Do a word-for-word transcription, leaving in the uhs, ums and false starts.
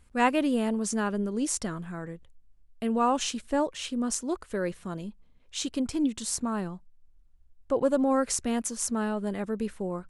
Raggedy Ann was not in the least downhearted, and while she felt she must look very funny, she continued to smile, but with a more expansive smile than ever before.